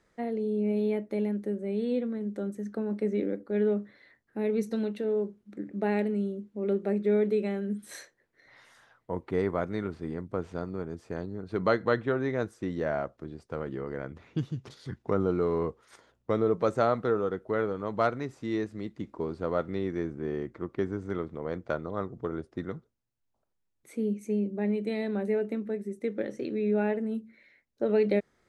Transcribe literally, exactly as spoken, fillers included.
y veía tele antes de irme, entonces como que sí recuerdo haber visto mucho Barney o los Backyardigans. Ok, Barney lo seguían pasando en ese año. O sea, Back, Backyardigans, sí, ya, pues ya estaba yo grande cuando lo, cuando lo pasaban, pero lo recuerdo, ¿no? Barney sí es mítico, o sea, Barney desde, creo que es desde los noventa, ¿no? Algo por el estilo. Sí, sí, Barney tiene demasiado tiempo de existir, pero sí, vi Barney, los Backyardigans.